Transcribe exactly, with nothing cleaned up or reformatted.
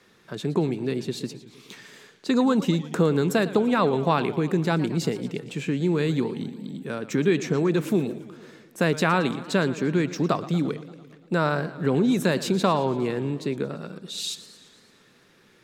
产生共鸣的一些事情。这个问题可能在东亚文化里会更加明显一点，就是因为有呃绝对权威的父母在家里占绝对主导地位，那容易在青少年这个